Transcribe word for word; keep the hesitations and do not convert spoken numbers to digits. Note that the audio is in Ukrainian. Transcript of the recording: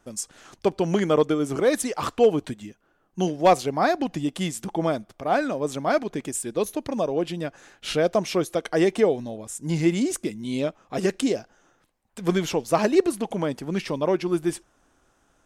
Тобто ми народились в Греції, а хто ви тоді? Ну, у вас же має бути якийсь документ, правильно? У вас же має бути якесь свідоцтво про народження, ще там щось так. А яке воно у вас? Нігерійське? Ні. А яке? Вони що, взагалі без документів? Вони що, народжувались десь